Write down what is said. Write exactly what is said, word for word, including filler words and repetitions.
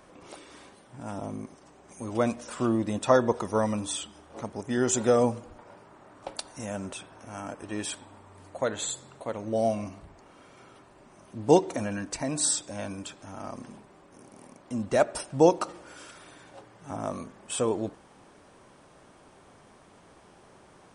Um, we went through the entire book of Romans a couple of years ago, and uh, it is quite a quite a long book and an intense and um, in-depth book. Um, so it will